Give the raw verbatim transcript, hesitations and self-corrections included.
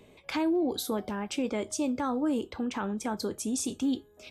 开悟所达至的见到位通常叫做极喜地，